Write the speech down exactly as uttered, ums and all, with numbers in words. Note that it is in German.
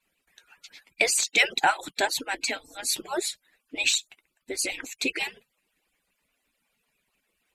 Es stimmt auch, dass man Terrorismus nicht besänftigen